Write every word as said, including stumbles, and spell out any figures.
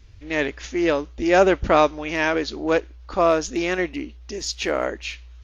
magnetic field. The other problem we have is what caused the energy discharge.